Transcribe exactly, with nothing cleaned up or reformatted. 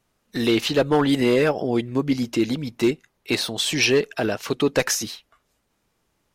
Les filaments linéaires ont une mobilité limitée et sont sujets à la phototaxie.